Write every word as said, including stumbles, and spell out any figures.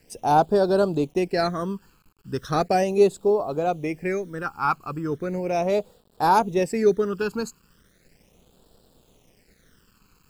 App है, अगर हम देखते हैं क्या हम दिखा पाएंगे इसको। अगर आप देख रहे हो मेरा ऐप अभी ओपन हो रहा है। ऐप जैसे ही ओपन होता है इसमें